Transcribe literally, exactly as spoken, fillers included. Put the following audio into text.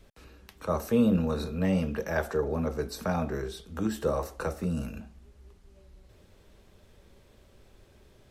Coffeen was named after one of its founders, Gustave Coffeen.